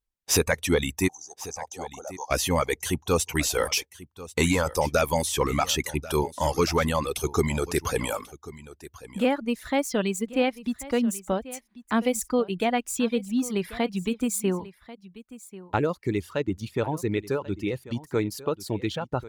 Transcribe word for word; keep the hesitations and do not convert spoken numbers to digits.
Cette actualité vous est présentée en collaboration avec Cryptost Research. Ayez un temps d'avance sur le marché crypto en rejoignant notre communauté premium. Guerre des frais sur les E T F Bitcoin Spot. Invesco et Galaxy réduisent les frais du B T C O. Alors que les frais des différents émetteurs d'E T F Bitcoin Spot sont déjà partis